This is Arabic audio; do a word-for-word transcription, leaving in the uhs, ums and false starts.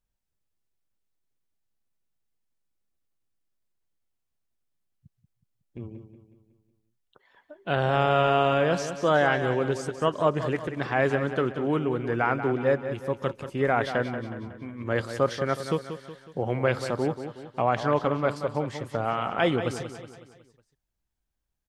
مم. آه يا اسطى، يعني هو الاستقرار اه بيخليك تبني حياة زي ما انت بتقول، وان اللي عنده ولاد بيفكر كتير عشان ما يخسرش نفسه وهم يخسروه، او عشان هو كمان ما يخسرهمش، فايوه بس.